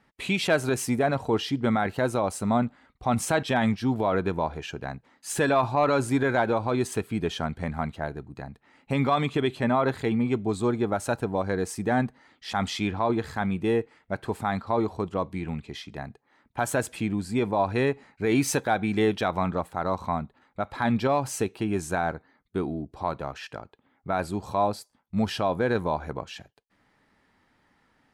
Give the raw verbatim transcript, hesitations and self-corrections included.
پیش از رسیدن خورشید به مرکز آسمان پانصد جنگجو وارد واحه شدند. سلاح‌ها را زیر رداهای سفیدشان پنهان کرده بودند. هنگامی که به کنار خیمه بزرگ وسط واحه رسیدند، شمشیرهای خمیده و تفنگ‌های خود را بیرون کشیدند. پس از پیروزی واحه، رئیس قبیله جوان را فرا خواند و پنجاه سکه زر به او پاداش داد و از او خواست مشاور واحه باشد.